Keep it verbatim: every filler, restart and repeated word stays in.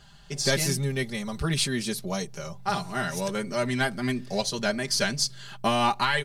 It's That's skin? his new nickname. I'm pretty sure he's just white, though. Oh, all right. Well, then, I mean, that, I mean, also that makes sense. Uh, I